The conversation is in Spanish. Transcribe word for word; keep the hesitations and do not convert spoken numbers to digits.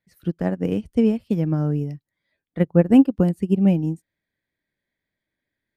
disfrutar de este viaje llamado vida. Recuerden que pueden seguirme en Instagram